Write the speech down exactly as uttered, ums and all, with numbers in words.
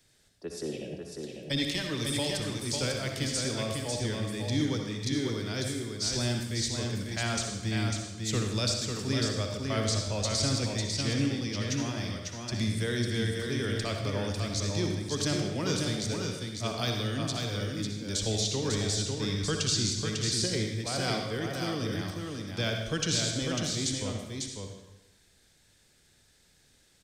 decision, decision. And you can't really and fault them. Really at least I, I can't see a lot of fault here. I mean, they do what they do, and I've slammed Facebook in the past for being sort of less than clear about the privacy policy. It sounds like they genuinely are trying to be very, very clear and talk about all the things they do. For example, one of the things that uh, I learned uh, in this whole story is that the purchases, they say flat out very clearly now that purchases made on Facebook